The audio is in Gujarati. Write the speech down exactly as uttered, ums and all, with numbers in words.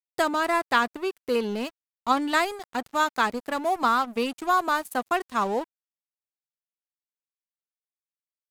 તમારા તાત્ત્વિક તેલને ઓનલાઇન અથવા કાર્યક્રમોમાં વેચવામાં સફળ થાઓ.